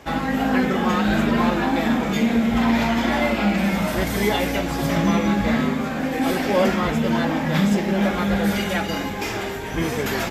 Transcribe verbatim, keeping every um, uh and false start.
इस्तेमाल होते हैं, बैटरी आइटम्स इस्तेमाल होते हैं, अल्कोहल में इस्तेमाल होते हैं, सिगरेट में क्या करें।